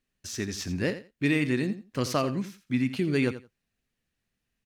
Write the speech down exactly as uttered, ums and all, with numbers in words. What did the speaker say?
serisinde bireylerin tasarruf, birikim ve yatırım